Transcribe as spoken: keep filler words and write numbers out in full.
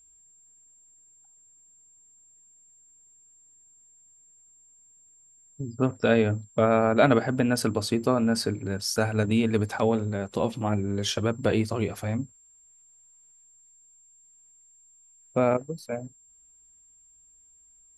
بالظبط، ايوه. فلا، انا بحب الناس البسيطه، الناس السهله دي اللي بتحاول تقف مع الشباب باي طريقه، فاهم؟ فبس يعني.